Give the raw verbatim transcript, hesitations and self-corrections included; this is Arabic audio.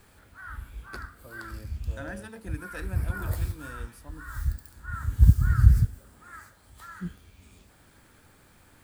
طيب انا عايز اقول لك ان ده تقريبا اول فيلم صامت